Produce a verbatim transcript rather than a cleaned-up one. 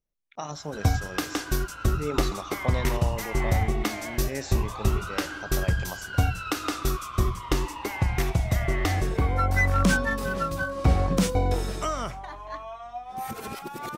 ああ、そうです、そうです。で、今その箱根の旅館で住み込みで働いてますね。